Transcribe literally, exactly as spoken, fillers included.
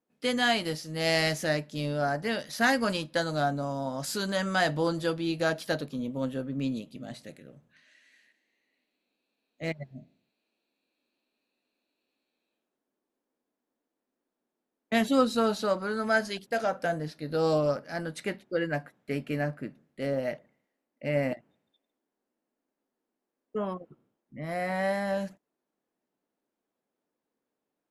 てないですね、最近は。で、最後に行ったのが、あの、数年前、ボンジョビが来た時にボンジョビ見に行きましたけど。ええ、え、そうそうそう、ブルーノ・マーズ行きたかったんですけど、あの、チケット取れなくて行けなくって、ええ、そうね